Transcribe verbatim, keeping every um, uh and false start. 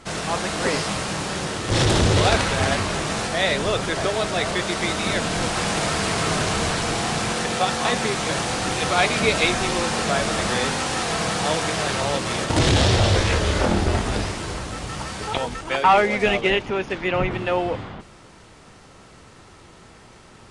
On the green. Well, that's bad. Hey, look, there's someone like fifty feet in the air. If I, I think if I can get eight people to survive on the grid, I'll get like all of you. Um, How are you gonna get it to us if you don't even know